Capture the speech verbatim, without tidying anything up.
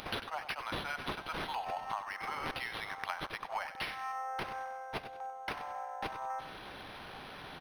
Scratch on the surface of the floor are removed using a plastic wedge.